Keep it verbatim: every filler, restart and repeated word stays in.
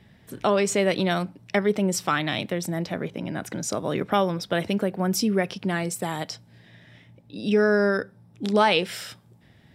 always say that, you know, everything is finite. There's an end to everything, and that's going to solve all your problems. But I think, like, once you recognize that your life